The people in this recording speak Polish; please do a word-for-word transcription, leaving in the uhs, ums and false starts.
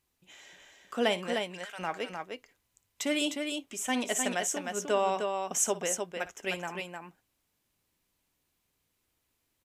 Kolejny, Kolejny mikronawyk, nawyk, czyli, czyli pisanie, pisanie es em esów do, do osoby, osoby, na której, na której nam, nam